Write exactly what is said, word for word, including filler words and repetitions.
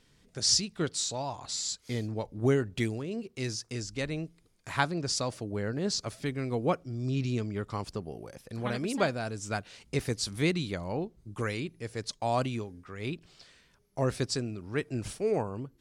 The secret sauce in what we're doing is is getting having the self-awareness of figuring out what medium you're comfortable with. And what one hundred percent. I mean by that is that if it's video, great. If it's audio, great. Or if it's in written form,